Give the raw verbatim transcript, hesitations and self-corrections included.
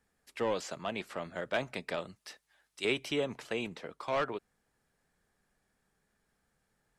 withdraw some money from her bank account. The A T M claimed her card was